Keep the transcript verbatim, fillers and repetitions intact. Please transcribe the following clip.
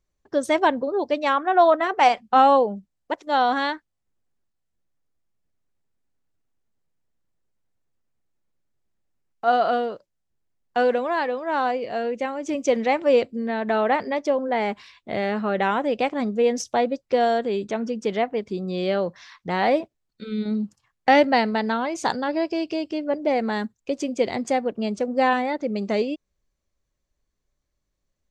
Cường Seven cũng thuộc cái nhóm đó luôn á bạn. Ồ, oh, bất ngờ ha. Ừ ừ ừ đúng rồi đúng rồi ừ trong cái chương trình Rap Việt đồ đó, nói chung là uh, hồi đó thì các thành viên Space Picker thì trong chương trình Rap Việt thì nhiều đấy. um. Ê, mà mà nói sẵn nói cái cái cái cái vấn đề mà cái chương trình Anh Trai Vượt Ngàn Chông Gai á, thì mình thấy